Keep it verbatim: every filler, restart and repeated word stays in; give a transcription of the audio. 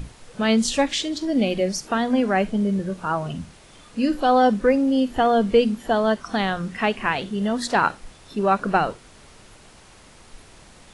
My instruction to the natives finally ripened into the following. You fella, bring me fella, big fella, clam, kai kai, he no stop, he walk about.